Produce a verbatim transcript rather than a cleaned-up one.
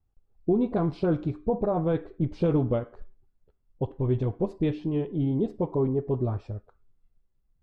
Unikam wszelkich poprawek i przeróbek — odpowiedział pospiesznie i niespokojnie Podlasiak.